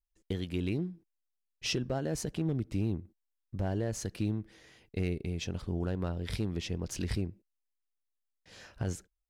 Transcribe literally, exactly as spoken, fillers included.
הרגלים של בעלי עסקים אמיתיים, בעלי עסקים אה, אה, שאנחנו אולי מעריכים ושהם מצליחים. אז